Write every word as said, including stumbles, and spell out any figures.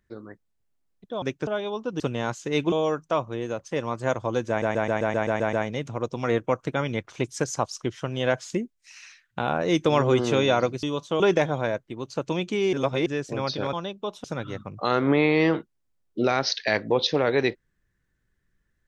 এটা দেখতে আগে বলতে দুইশো নিয়ে আসছে, এগুলোটা হয়ে যাচ্ছে, এর মাঝে আর হলে যায় যায় যায় যায় যায় যায় নাই। ধরো তোমার এরপর থেকে আমি নেটফ্লিক্সের সাবস্ক্রিপশন নিয়ে রাখছি। আহ এই তোমার হইচই আরো হুম। কিছু বছর হলেই দেখা হয় আর কি, বুঝছো? তুমি কি হয় যে সিনেমা আচ্ছা, টিনেমা অনেক বছর আছে নাকি এখন? আমি লাস্ট এক বছর আগে